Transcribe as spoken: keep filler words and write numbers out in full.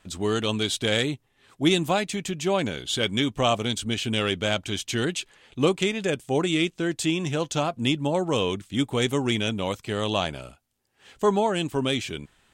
God's Word on this day, we invite you to join us at New Providence Missionary Baptist Church, located at forty-eight thirteen Hilltop Needmore Road, Fuquay-Varina, North Carolina. For more information,